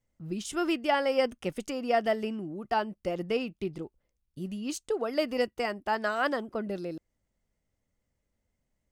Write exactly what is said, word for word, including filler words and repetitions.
ವಿಶ್ವವಿದ್ಯಾಲಯದ್ ಕೆಫೆಟೇರಿಯಾದಲ್ಲಿನ್ ಊಟನ್ ತೆರ್ದೇ ಇಟ್ಟಿದ್ರು, ಇದ್ ಇಷ್ಟ್ ಒಳ್ಳೇದಿರತ್ತೆ ಅಂತ ನಾನ್ ಅನ್ಕೊಂಡಿರ್ಲಿಲ್ಲ.